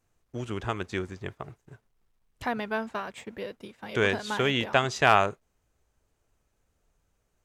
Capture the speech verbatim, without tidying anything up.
屋主他们只有这间房子，他也没办法去别的地方，也不可能卖掉。对，所以当下